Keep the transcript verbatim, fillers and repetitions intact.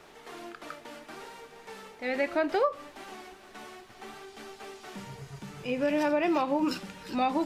तेरे देखंतु एभरि भाबरे महू महू